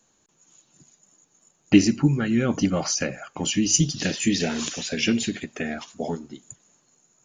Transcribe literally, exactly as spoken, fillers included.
Les époux Mayer divorcèrent quand celui-ci quitta Suzanne pour sa jeune secrétaire, Brandy.